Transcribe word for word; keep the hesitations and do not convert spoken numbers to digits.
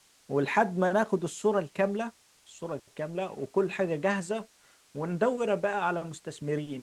ولحد ما ناخد الصورة الكاملة الصورة الكاملة وكل حاجة جاهزة، وندور بقى على مستثمرين